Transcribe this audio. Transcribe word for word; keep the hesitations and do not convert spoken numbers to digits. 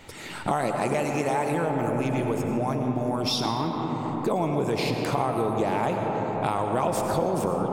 All right, I got to get out of here. I'm going to leave you with one more song, going with a Chicago guy, uh, Ralph Culver.